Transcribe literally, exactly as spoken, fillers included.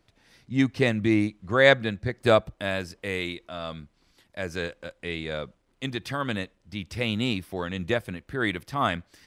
You can be grabbed and picked up as a um, as a, a, a uh, indeterminate detainee for an indefinite period of time.